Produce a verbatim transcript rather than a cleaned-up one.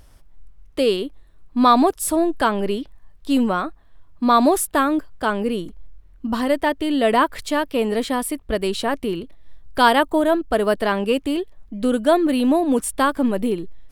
ते मामोस्तोंग कांगरी किंवा मामोस्तांग कांगरी, भारतातील लडाखच्या केंद्रशासित प्रदेशातील काराकोरम पर्वतरांगेतील दुर्गम रिमो मुझताघमधील